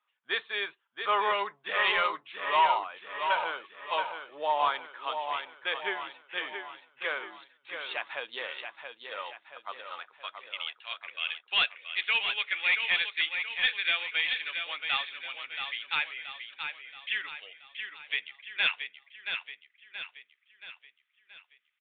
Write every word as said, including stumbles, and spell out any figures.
This is this the Rodeo Drive of Wine Country. The who's who goes to Chapelier. So, I probably sound like a fucking idiot talking about it, but it's overlooking Lake Hennessy, sitting at an elevation of one thousand one hundred feet. I mean, I mean, beautiful, beautiful venue. Now, now, now, now, now, now.